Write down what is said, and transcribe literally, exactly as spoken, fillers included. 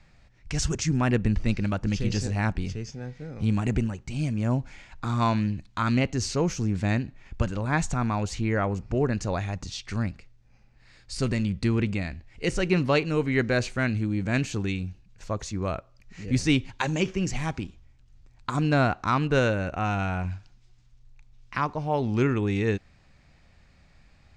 Guess what you might have been thinking about to make chasing, you just as happy? Chasing that film. You might have been like, damn, yo, um, I'm at this social event, but the last time I was here, I was bored until I had this drink. So then you do it again. It's like inviting over your best friend who eventually fucks you up. Yeah. You see, I make things happy. I'm the, I'm the, uh, alcohol literally is.